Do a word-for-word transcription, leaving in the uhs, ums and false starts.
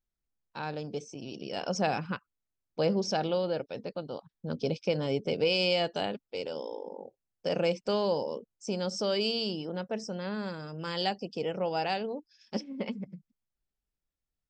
a la invisibilidad. O sea, ajá, puedes usarlo de repente cuando no quieres que nadie te vea, tal, pero de resto, si no soy una persona mala que quiere robar algo,